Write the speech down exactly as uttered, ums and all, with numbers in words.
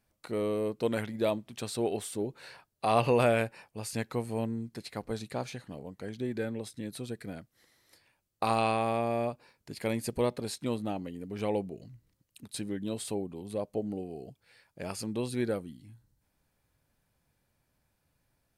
to nehlídám tu časovou osu, ale vlastně jako on teďka úplně říká všechno. On každý den vlastně něco řekne. A teďka nechce podat trestní oznámení nebo žalobu u civilního soudu za pomluvu. A já jsem dost zvědavý,